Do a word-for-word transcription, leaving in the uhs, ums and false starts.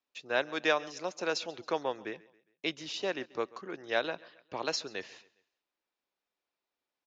Final modernise l'installation de Cambambe, édifiée à l'époque coloniale par Laceauneuf.